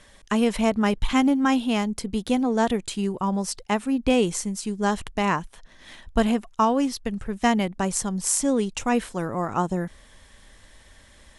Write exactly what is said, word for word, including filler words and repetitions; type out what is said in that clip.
I have had my pen in my hand to begin a letter to you almost every day since you left Bath, but have always been prevented by some silly trifler or other.